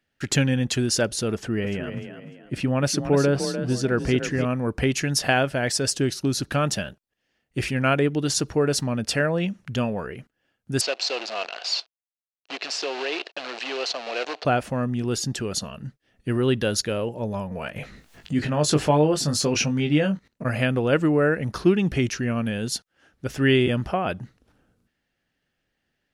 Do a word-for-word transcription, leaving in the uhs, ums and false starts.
for tuning into this episode of three a.m. If you want to support us, visit our Patreon, where patrons have access to exclusive content. If you're not able to support us monetarily, don't worry. This episode is on us. You can still rate and review us on whatever platform you listen to us on. It really does go a long way. You can also follow us on social media. Our handle everywhere, including Patreon, is the three a.m. pod.